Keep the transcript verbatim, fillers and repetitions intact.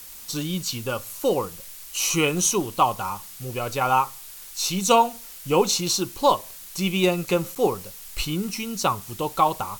之一级的 Ford 全数到达目标价啦。其中，尤其是 Plug、D V N 跟 Ford 平均涨幅都高达